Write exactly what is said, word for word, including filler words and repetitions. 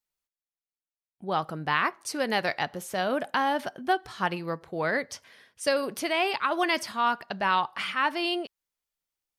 Welcome back to another episode of the Potty Report. So today I want to talk about having